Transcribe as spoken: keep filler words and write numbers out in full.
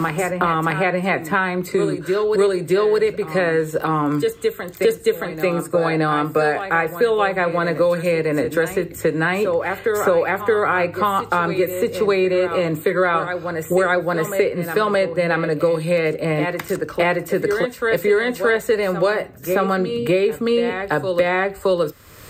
I hadn't had um, I hadn't had time to really deal with really it because, deal with it because um, just different things just different going things on, going on. But I feel like I, feel like I want to go ahead and address it tonight. So after so I after I get um, get situated and, and figure out where I want to sit and film it, then I'm going to go ahead and add it to the clip. Add it to the clip. If you're interested in what someone gave me, a bag full of